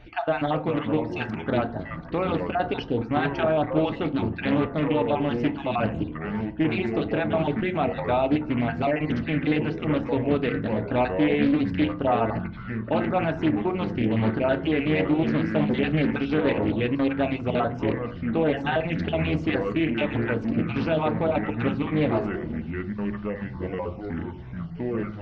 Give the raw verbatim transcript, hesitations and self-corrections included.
nikada nakon drugog svjetskog rata. To je od strateškog značaja posebno u trenutnoj globalnoj situaciji. I isto trebamo primarno raditi na zajedničkim vrijednostima slobode, demokratije i ljudskih prava. Odbrana sigurnosti i demokratije nije dužnost samo jedne države ili jedne organizacije. To je zajednička misija svih demokratskih država koja podrazumijeva